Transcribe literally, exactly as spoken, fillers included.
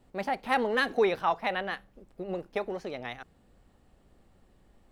ไม่ใช่แค่มึงนั่งคุยกับเขาแค่นั้นน่ะมึงเคี้ยวกูรู้สึกยังไงครับ